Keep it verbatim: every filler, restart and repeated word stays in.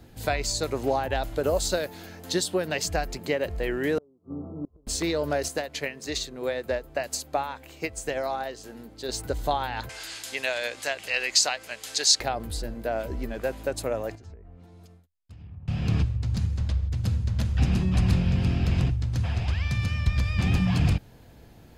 face sort of light up, but also just when they start to get it, they really see almost that transition where that, that spark hits their eyes and just the fire, you know, that, that excitement just comes, and uh, you know, that, that's what I like to see.